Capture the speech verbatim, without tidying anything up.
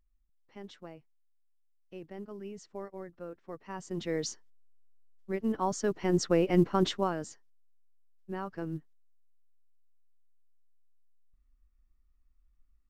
Penchway. A Bengalese four-oared boat for passengers. Written also Pensway and Punchwas. Malcolm.